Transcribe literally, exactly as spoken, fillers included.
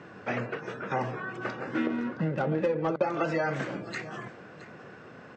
Ay, ha. Hmm, sabi tayo, magaan kasi yan.